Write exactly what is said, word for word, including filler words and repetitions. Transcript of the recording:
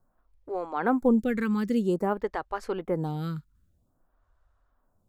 உன் மனம் புண்படுற மாதிரி ஏதாவது தப்பா சொல்லிட்டேனா?